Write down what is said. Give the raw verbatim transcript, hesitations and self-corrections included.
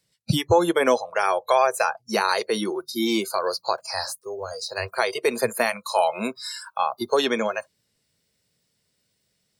People You May Know ของเราก็จะย้ายไปอยู่ที่ Pharos Podcast ด้วยฉะนั้นใครที่เป็นแฟนๆของเอ่อ People You May Know นะ